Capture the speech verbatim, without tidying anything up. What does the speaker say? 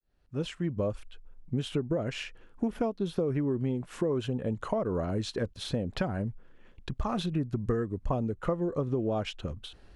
Thus rebuffed, Mister Brush, who felt as though he were being frozen and cauterized at the same time, deposited the berg upon the cover of the washtubs.